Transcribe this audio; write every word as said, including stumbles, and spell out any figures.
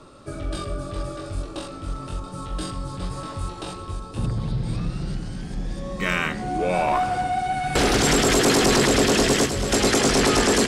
Gang war.